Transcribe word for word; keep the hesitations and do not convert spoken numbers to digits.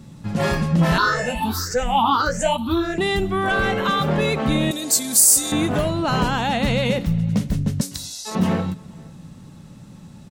Now that the stars are burning bright, I'm beginning to see the light.